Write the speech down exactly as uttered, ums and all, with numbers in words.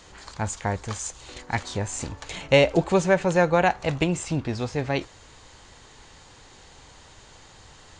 as cartas aqui assim. É, o que você vai fazer agora é bem simples, você vai